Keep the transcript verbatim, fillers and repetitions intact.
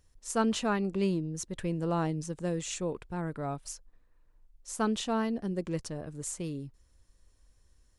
Sunshine gleams between the lines of those short paragraphs. Sunshine and the glitter of the sea.